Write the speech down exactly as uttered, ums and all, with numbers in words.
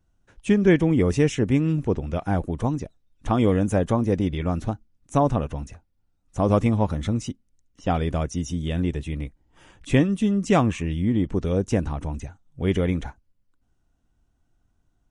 军队中有些士兵不懂得爱护庄稼，常有人在庄稼地里乱窜，糟蹋了庄稼。曹操听后很生气，下了一道极其严厉的军令，全军将士一律不得践踏庄稼，违者令斩。